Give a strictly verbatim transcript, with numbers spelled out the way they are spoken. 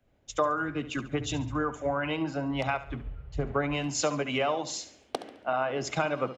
starter that you're pitching three or four innings and you have to, to bring in somebody else uh, is kind of a